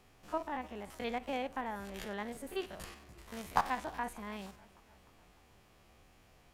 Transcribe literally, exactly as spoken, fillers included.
para que la estrella quede para donde yo la necesito, en este caso hacia adentro.